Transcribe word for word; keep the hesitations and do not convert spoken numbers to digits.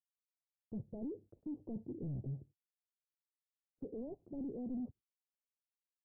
Und dann schuf Gott die Erde. Zuerst war die Erde noch